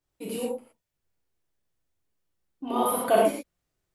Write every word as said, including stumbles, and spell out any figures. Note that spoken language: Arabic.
فيديو. ما فكرت